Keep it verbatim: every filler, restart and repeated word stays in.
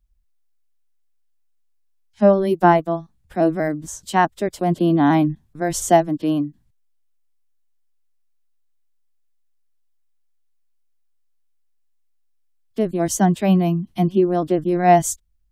Holy Bible, Proverbs chapter twenty-nine, verse seventeen. Give your son training, and he will give you rest.